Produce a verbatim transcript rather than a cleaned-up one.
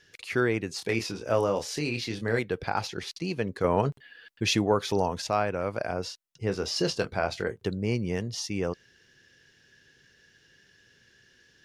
Curated Spaces L L C. She's married to Pastor Stephen Cohn, who she works alongside of as his assistant pastor at Dominion C L.